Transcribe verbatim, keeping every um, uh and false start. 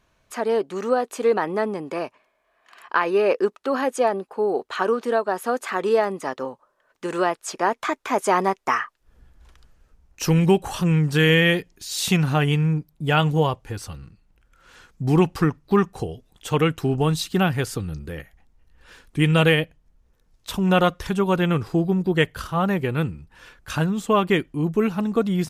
차례 누르하치를 만났는데 아예 읍도 하지 않고 바로 들어가서 자리에 앉아도 누르하치가 탓하지 않았다. 중국 황제의 신하인 양호 앞에선 무릎을 꿇고 절을 두 번씩이나 했었는데 뒷날에 청나라 태조가 되는 후금국의 칸에게는 간소하게 읍을 하는 것